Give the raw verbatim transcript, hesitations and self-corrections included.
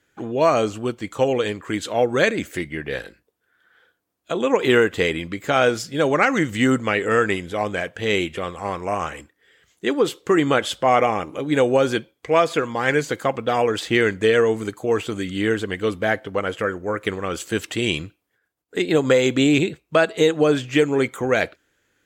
was with the COLA increase already figured in. A little irritating because, you know, when I reviewed my earnings on that page on online, it was pretty much spot on. You know, was it plus or minus a couple dollars here and there over the course of the years? I mean, it goes back to when I started working when I was fifteen. You know, maybe, but it was generally correct.